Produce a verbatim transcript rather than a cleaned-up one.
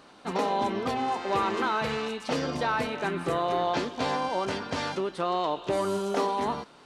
หอมนอกหวานในชื่นใจกันสองคนดูชอบคนเนาะ